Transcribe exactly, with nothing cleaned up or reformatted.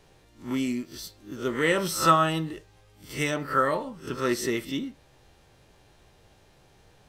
we the Rams signed Cam Curl to play safety.